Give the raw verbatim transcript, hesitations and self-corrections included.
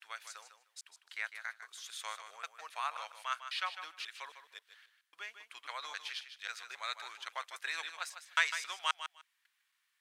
situação, tu quer você só quando fala, chama Deus, ele falou, tudo bem, tudo chamado de atenção demanda, tinha quatro, três, algumas mais, não mais.